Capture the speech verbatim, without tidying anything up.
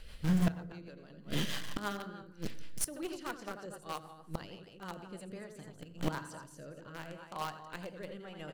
That would be a good one. Um, so we talked about this off mic, uh, because embarrassingly, last episode, I thought I had written in my notes